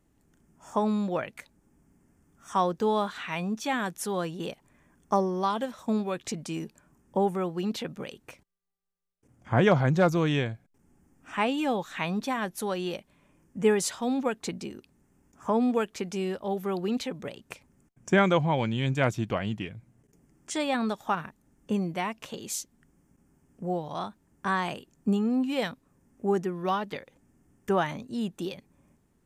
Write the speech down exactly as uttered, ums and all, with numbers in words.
Homework. 好多寒假作业. A lot of homework to do over winter break. 还有寒假作业. 还有寒假作业. There is homework to do. Homework to do over winter break. 这样的话，我宁愿假期短一点。这样的话 in that case, 我 I 宁愿 would rather 短一点